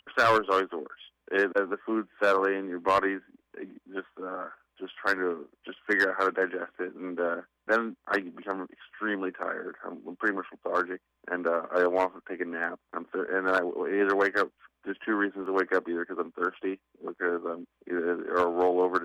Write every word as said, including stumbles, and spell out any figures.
sour is always the worst. It, the food's settling, your body's just uh, just trying to just figure out how to digest it, and uh, then I become extremely tired. I'm pretty much lethargic, and uh, I want to take a nap. I'm th- and then I either wake up. There's two reasons to wake up: either because I'm thirsty, or because I'm either, or roll over to